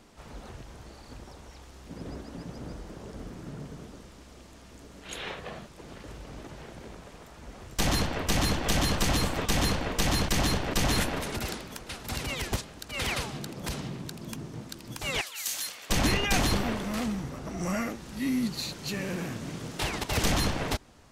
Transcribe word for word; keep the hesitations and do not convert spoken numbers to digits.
Idźcie!